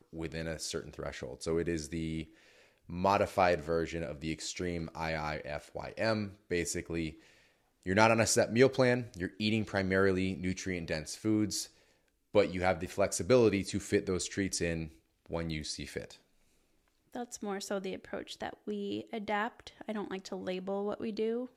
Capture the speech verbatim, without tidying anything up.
within a certain threshold. So it is the modified version of the extreme I I F Y M. Basically, you're not on a set meal plan. You're eating primarily nutrient-dense foods, but you have the flexibility to fit those treats in when you see fit. That's more so the approach that we adapt. I don't like to label what we do.